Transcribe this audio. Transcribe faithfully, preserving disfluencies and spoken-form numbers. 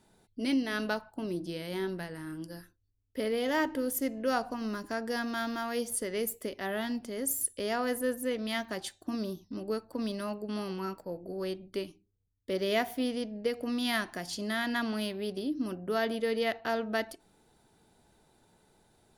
n'ennamba kkumi gye yayambalanga. Perera atuusiddwako mu maka ga maama we Celeste Arantes eyawezezza emyaka kikumi mu gw'ekkumi n'ogumu omwaka oguwedde. Pere yafiiridde ku myaka kinaana mu ebiri mu ddwaliro lya Albert